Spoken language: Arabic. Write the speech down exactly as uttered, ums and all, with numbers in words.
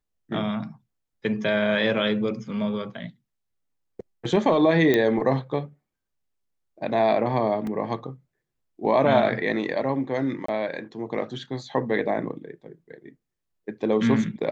اه. انت ايه رأيك برضه في الموضوع ده يعني؟ بشوفها والله مراهقة. أنا أراها مراهقة، وأرى اه. يعني أراهم كمان. ما أنتوا ما قرأتوش قصص حب يا جدعان ولا إيه؟ طيب يعني أنت لو شفت امم